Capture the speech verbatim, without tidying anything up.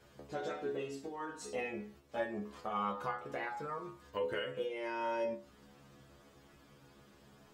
touch up the baseboards and and uh, caulk the bathroom. Okay. And